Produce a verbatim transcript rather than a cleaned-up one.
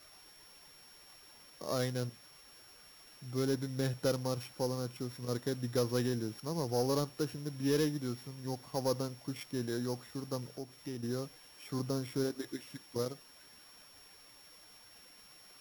Aynen. Böyle bir mehter marşı falan açıyorsun, arkaya bir gaza geliyorsun ama Valorant'ta şimdi bir yere gidiyorsun, yok havadan kuş geliyor, yok şuradan ok geliyor, şuradan şöyle bir ışık var.